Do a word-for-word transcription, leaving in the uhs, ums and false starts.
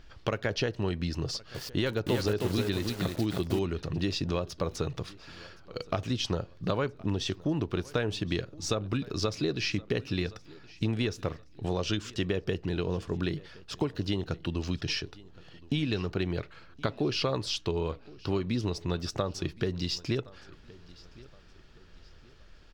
прокачать мой бизнес. И я готов я за готов это выделить какую-то долю, там, десять-двадцать процентов. Отлично. Давай на секунду представим себе, за, за следующие пять лет инвестор, вложив в тебя пять миллионов рублей, сколько денег оттуда вытащит? Или, например, какой шанс, что твой бизнес на дистанции в пять-десять лет